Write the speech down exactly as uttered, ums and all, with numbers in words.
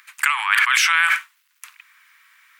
Кровать большая.